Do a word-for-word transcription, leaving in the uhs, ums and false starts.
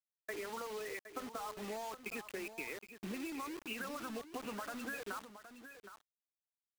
எவ்வளவு எக்ஸ்பென்ஸ் ஆகுமோ சிகிச்சைக்கு மினிமம் இருபது முப்பது மடங்கு மடங்கு